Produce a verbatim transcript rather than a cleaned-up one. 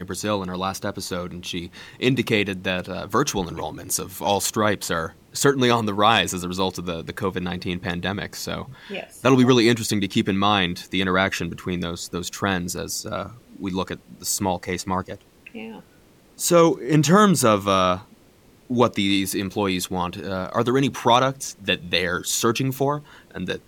Brazil in her last episode, and she indicated that uh, virtual enrollments of all stripes are certainly on the rise as a result of the, the covid nineteen pandemic. So yes. That'll be really interesting to keep in mind, the interaction between those those trends as uh, we look at the small case market. Yeah. So in terms of uh, what these employees want, uh, are there any products that they're searching for and that